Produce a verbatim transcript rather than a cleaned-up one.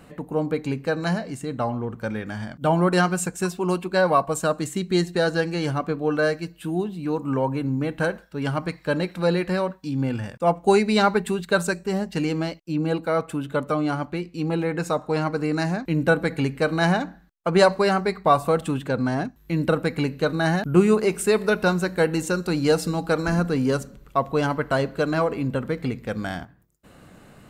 To Chrome पे click करना है, इसे डाउनलोड कर लेना है। डाउनलोड यहाँ पे सक्सेसफुल हो चुका है। वापस से आप इसी पेज पे आ जाएंगे। यहाँ पे बोल रहा है कि चूज योर लॉगिन मेथड, तो यहाँ पे कनेक्ट वॉलेट है और ईमेल है, तो आप कोई भी यहाँ पे चूज कर सकते हैं। चलिए मैं ईमेल का चूज करता हूँ। यहाँ पे ईमेल एड्रेस आपको यहाँ पे देना है, इंटर पे क्लिक करना है। अभी आपको यहाँ पे एक पासवर्ड चूज करना है, इंटर पे क्लिक करना है। Do you accept the terms and condition, तो यस नो करना है, तो यस आपको यहाँ पे टाइप करना है और इंटर पे क्लिक करना है।